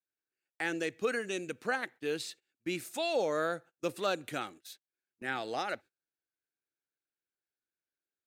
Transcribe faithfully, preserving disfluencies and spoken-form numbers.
and they put it into practice before the flood comes. Now, a lot of